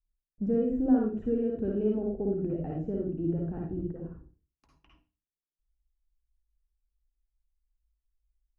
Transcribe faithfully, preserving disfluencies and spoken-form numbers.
Jo-Islam tweyo to lemo kuom dwe achiel higa ka higa.